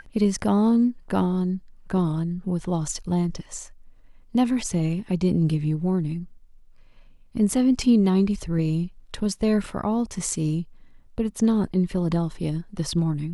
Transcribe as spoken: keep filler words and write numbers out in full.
It is gone, gone, gone with lost Atlantis. Never say I didn't give you warning. In seventeen ninety-three, 'twas there for all to see, but it's not in Philadelphia this morning.